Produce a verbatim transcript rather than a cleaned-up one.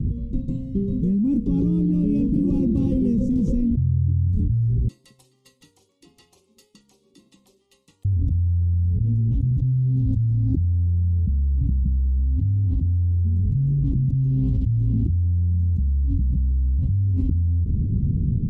El muerto al hoyo y el vivo al baile, sí señor.